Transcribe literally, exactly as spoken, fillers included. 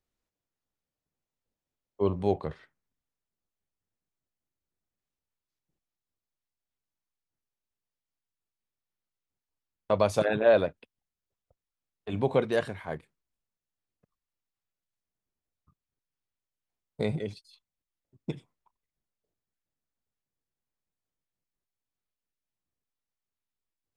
والبوكر. طب هسهلها لك. البوكر دي اخر حاجه. ماشي.